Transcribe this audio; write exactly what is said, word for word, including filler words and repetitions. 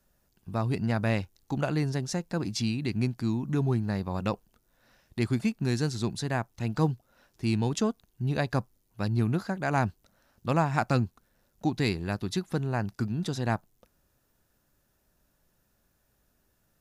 Và huyện Nhà Bè cũng đã lên danh sách các vị trí để nghiên cứu đưa mô hình này vào hoạt động. Để khuyến khích người dân sử dụng xe đạp thành công thì mấu chốt như Ai Cập và nhiều nước khác đã làm, đó là hạ tầng, cụ thể là tổ chức phân làn cứng cho xe đạp.